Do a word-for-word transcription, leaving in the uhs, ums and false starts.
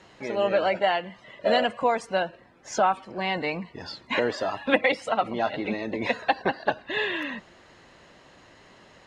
It's yeah, a little yeah. bit like that. And uh, then, of course, the soft landing. Yes, very soft. Very soft Miyake landing. landing.